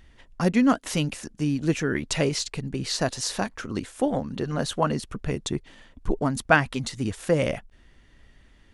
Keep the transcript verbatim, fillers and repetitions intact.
I do not think that the literary taste can be satisfactorily formed unless one is prepared to put one's back into the affair.